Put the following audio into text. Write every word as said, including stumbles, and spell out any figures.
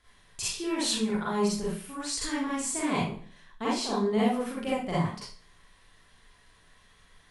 tears from your eyes the first time I sang. I shall never forget that.